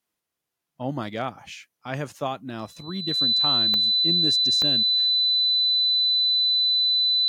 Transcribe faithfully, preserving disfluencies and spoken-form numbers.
oh my gosh, I have thought now three different times in this descent